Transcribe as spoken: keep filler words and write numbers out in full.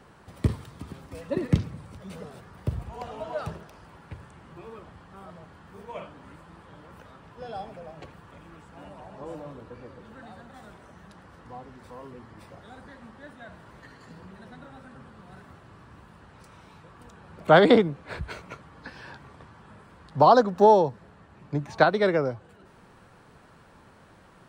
பிரவீன் பாலுக்கு போ, நீ ஸ்டாட்டிக்கா இருக்காத.